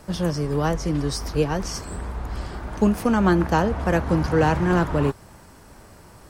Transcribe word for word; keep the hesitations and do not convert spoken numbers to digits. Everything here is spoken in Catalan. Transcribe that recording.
residuals industrials, punt fonamental per a controlar-ne la qualitat.